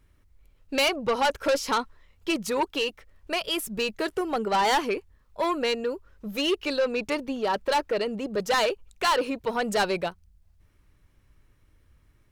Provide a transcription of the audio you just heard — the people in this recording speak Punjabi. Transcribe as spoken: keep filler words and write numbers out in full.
ਮੈਂ ਬਹੁਤ ਖੁਸ਼ ਹਾਂ ਕੀ ਜੋ ਕੇਕ ਮੈਂ ਇਸ ਬੇਕਰ ਤੋਂ ਮੰਗਵਾਇਆ ਹੈ, ਉਹ ਮੈਨੂੰ ਵੀਹ ਕਿਲੋਮੀਟਰ ਦੀ ਯਾਤਰਾ ਕਰਨ ਦੀ ਬਜਾਏ ਘਰ ਹੀ ਪਹੁੰਚ ਜਾਵੇਗਾ।